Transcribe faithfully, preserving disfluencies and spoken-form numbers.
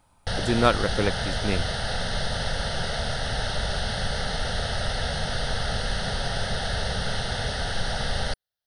I do not recollect his name.